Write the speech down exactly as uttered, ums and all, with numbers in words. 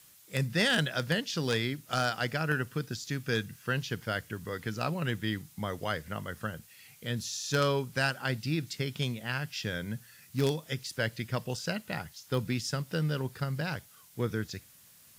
And then eventually uh, I got her to put the stupid Friendship Factor book because I wanted to be my wife, not my friend. And so that idea of taking action, you'll expect a couple setbacks. There'll be something that'll come back, whether it's a